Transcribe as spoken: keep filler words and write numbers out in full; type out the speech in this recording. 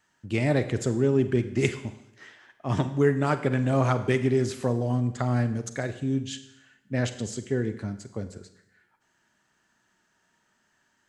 Organic, it's a really big deal. Um, we're not going to know how big it is for a long time. It's got huge national security consequences.